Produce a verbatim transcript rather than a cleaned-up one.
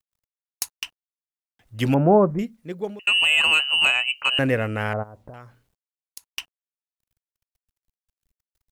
Jumamothi nĩguo mũthenya na arata.